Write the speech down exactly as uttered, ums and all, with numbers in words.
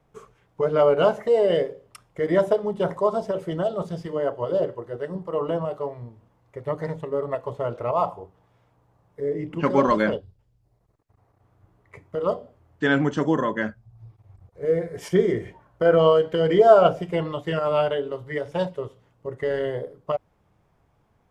Pues la verdad es que quería hacer muchas cosas y al final no sé si voy a poder, porque tengo un problema con que tengo que resolver una cosa del trabajo. Eh, ¿y tú qué ¿Mucho vas a curro o qué? hacer? ¿Qué- ¿Perdón? ¿Tienes mucho curro o qué? Eh, sí, pero en teoría sí que nos iban a dar en los días estos, porque